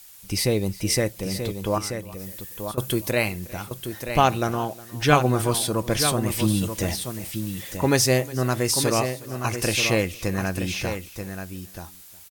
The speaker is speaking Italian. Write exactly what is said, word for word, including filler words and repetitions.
ventisei, ventisette, ventotto anni, sotto i trenta, parlano già come fossero persone finite, come se non avessero altre scelte nella vita.